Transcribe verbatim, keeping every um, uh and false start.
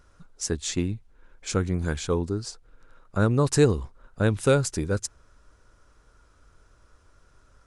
said she, shrugging her shoulders. I am not ill. I am thirsty, that's